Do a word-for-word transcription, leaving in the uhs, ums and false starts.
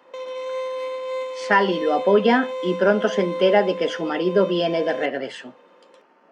Sally lo apoya y pronto se entera de que su marido viene de regreso.